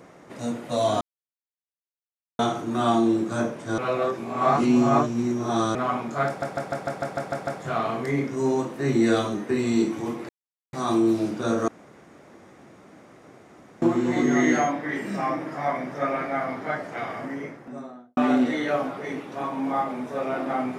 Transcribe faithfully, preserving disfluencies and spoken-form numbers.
ทัตตานังคัจฉามิมานังคัจฉามิทุติยัมปิพุทธังสรณังทุติยัมปิสังฆังสรณังคัจฉามิตติยัมปิธัมมังสรณัง